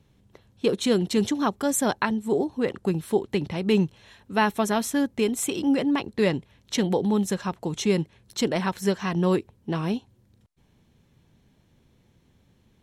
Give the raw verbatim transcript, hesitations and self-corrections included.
Hiệu trưởng trường Trung học cơ sở An Vũ, huyện Quỳnh Phụ, tỉnh Thái Bình và Phó giáo sư tiến sĩ Nguyễn Mạnh Tuyển, trưởng bộ môn dược học cổ truyền, Trường Đại học Dược Hà Nội nói: